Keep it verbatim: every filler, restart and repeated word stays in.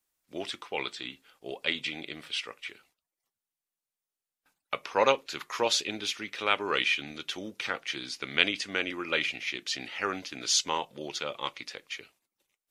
water quality, or aging infrastructure. A product of cross-industry collaboration, the tool captures the many-to-many relationships inherent in the smart water architecture.